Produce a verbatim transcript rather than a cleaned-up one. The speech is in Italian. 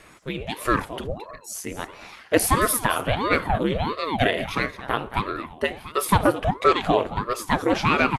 quindi fortunissima, e sono state qui in Grecia tante volte, e soprattutto ricordo questa crociera